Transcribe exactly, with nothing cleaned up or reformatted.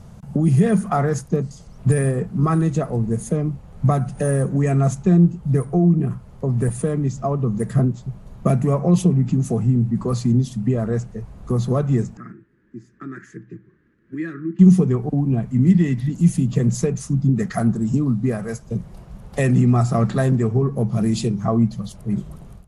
We have arrested the manager of the firm, but uh, we understand the owner of the firm is out of the country. But we are also looking for him because he needs to be arrested, because what he has done is unacceptable. We are looking for the owner immediately. If he can set foot in the country, he will be arrested, and he must outline the whole operation, how it was going on.